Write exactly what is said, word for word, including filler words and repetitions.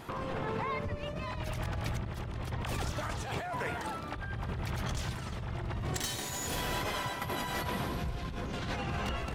That's heavy!